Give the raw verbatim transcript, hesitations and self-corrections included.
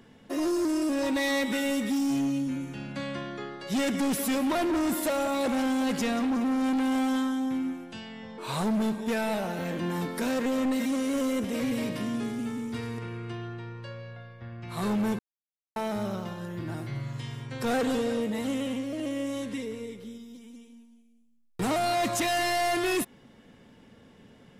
देगी ये दुश्मन सारा जमाना, हम प्यार न करने देगी, हम प्यार न करने देगी। ना चैन